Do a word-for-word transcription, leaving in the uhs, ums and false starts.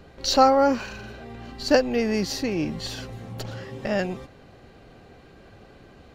Sarah sent me these seeds, and